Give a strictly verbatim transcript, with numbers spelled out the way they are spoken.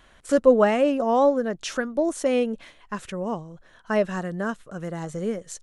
flip away all in a tremble, saying, "After all, I have had enough of it as it is.